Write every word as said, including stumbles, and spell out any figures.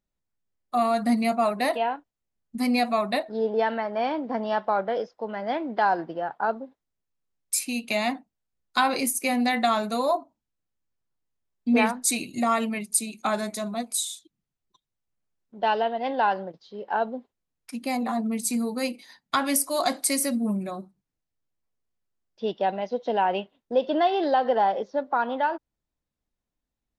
अ, धनिया पाउडर। क्या? धनिया पाउडर। ये लिया मैंने धनिया पाउडर, इसको मैंने डाल दिया। अब ठीक है। अब इसके अंदर डाल दो क्या? मिर्ची, लाल मिर्ची आधा चम्मच। डाला मैंने लाल मिर्ची। अब ठीक है, लाल मिर्ची हो गई। अब इसको अच्छे से भून लो। ठीक है, मैं इसको चला रही, लेकिन ना ये लग रहा है, इसमें पानी डाल।